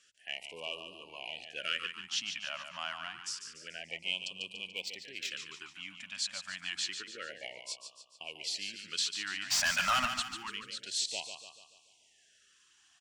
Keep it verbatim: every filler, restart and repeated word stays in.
After I realized that I had been cheated out of my rights, and when I began to make an investigation with a view to discovering their secret whereabouts, I received mysterious and anonymous warnings to stop.